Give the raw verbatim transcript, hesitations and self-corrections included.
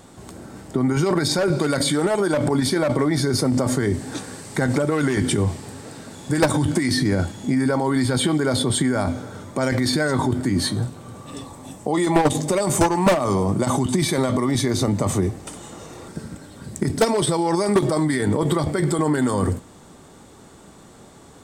donde yo resalto el accionar de la policía de la provincia de Santa Fe, que aclaró el hecho, de la justicia y de la movilización de la sociedad para que se haga justicia. Hoy hemos transformado la justicia en la provincia de Santa Fe. Estamos abordando también otro aspecto no menor,